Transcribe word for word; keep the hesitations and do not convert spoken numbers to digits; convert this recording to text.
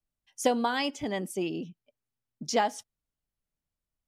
So my tendency, just